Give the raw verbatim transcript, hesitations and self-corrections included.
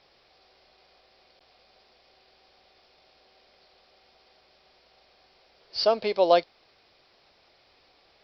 Some people like